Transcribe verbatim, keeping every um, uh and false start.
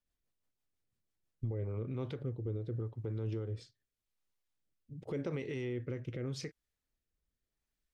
Bueno, no no te preocupes, no te preocupes, no llores. Cuéntame, eh, ¿practicaron sexo?